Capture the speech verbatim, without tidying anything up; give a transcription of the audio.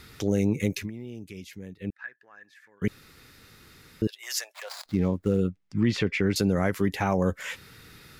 and community engagement and pipelines for it isn't just, you know, the researchers in their ivory tower